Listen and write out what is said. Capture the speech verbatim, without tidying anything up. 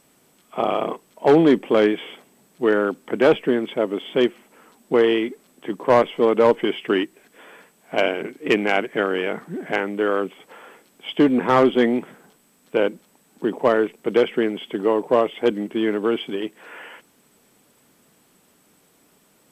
uh, only place where pedestrians have a safe way to cross Philadelphia Street uh, in that area. And there's student housing that requires pedestrians to go across heading to university.